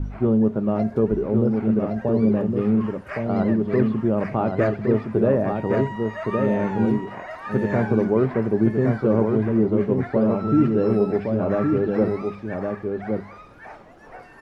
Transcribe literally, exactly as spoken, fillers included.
dealing with a non-COVID illness. He ended up playing in that game. Uh, he was supposed to be on a podcast with us today, actually. And he took a time for the worst over the weekend, so hopefully he is able to play on Tuesday. We'll see how that goes. We'll see how that goes. But